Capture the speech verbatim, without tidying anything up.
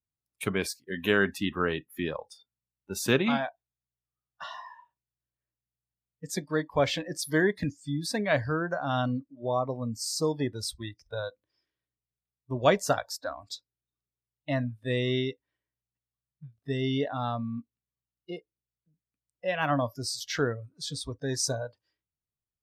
Comiskey or guaranteed rate field? The city? I, it's a great question. It's very confusing. I heard on Waddle and Sylvie this week that the White Sox don't, and they they um it, and I don't know if this is true. It's just what they said.